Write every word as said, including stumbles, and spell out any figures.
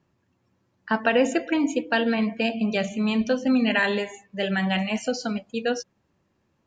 Aparece principalmente en yacimientos de minerales del manganeso sometidos.